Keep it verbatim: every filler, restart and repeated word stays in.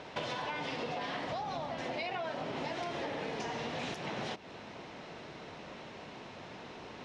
Oo, meron. Meron.